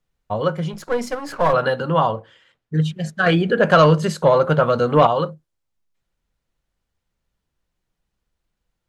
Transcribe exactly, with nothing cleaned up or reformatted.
Aula que a gente se conheceu em escola, né? Dando aula. Eu tinha saído daquela outra escola que eu tava dando aula.